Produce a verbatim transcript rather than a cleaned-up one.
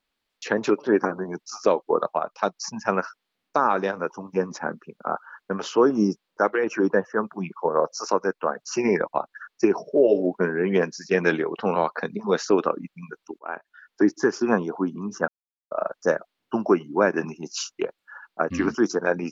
全球最大的那个制造国的话，它生产了大量的中间产品啊。那么所以 W H O 一旦宣布以后的话，至少在短期内的话，这货物跟人员之间的流通的话，肯定会受到一定的阻碍。所以这实际上也会影响呃在中国以外的那些企业啊。举个最简单的例子，